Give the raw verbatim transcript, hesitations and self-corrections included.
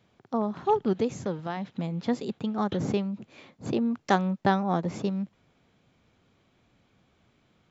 oh how do they survive man just eating all the same same kantang or the same